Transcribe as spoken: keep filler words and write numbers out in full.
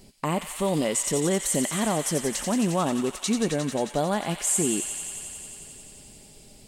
Add fullness to lips in adults over twenty-one with Juvederm Volbella X C.